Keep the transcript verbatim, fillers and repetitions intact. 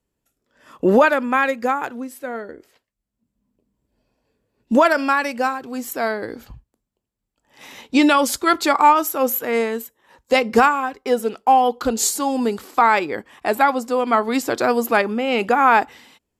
What a mighty God we serve. What a mighty God we serve. You know, scripture also says that God is an all-consuming fire. As I was doing my research, I was like, man, God,